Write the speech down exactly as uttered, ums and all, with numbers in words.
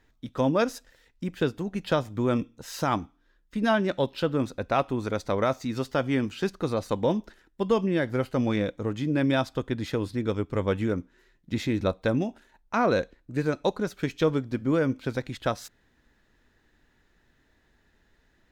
e-commerce i przez długi czas byłem sam. Finalnie odszedłem z etatu, z restauracji i zostawiłem wszystko za sobą, podobnie jak zresztą moje rodzinne miasto, kiedy się z niego wyprowadziłem dziesięć lat temu, ale gdy ten okres przejściowy, gdy byłem przez jakiś czas